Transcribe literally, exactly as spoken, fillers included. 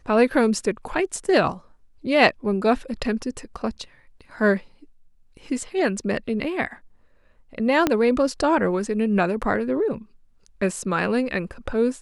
Polychrome stood quite still. Yet, when Guff attempted to clutch her, his hands met in air. And now the Rainbow's daughter was in another part of the room, as smiling and composed